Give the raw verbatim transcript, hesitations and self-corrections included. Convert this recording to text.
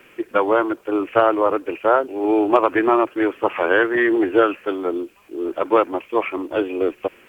دوامة الفعل ورد الفعل، ومضى بنا نطوي الصفحة هذه، مازالت الأبواب مفتوحة من أجل